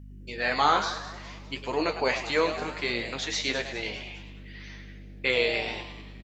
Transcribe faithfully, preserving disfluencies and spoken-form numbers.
y demás, y por una cuestión, creo que, no sé si era de, eh,